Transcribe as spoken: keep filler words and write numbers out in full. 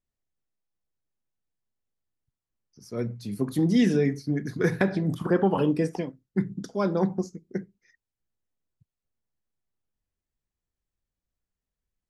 Ça soit- Il faut que tu me dises. Tu, me tu me réponds par une question. Trois, non.